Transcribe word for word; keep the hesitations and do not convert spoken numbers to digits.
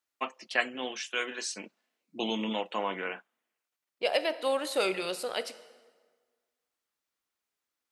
vakti kendini oluşturabilirsin bulunduğun ortama göre. Ya evet, doğru söylüyorsun. Açık